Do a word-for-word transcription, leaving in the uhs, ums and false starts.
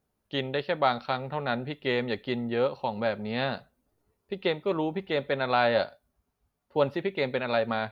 กินได้แค่บางครั้งเท่านั้นพี่เกมอย่ากินเยอะของแบบเนี้ยพี่เกมก็รู้พี่เกมเป็นอะไรอ่ะทวนซิพี่เกมเป็นอะไรมา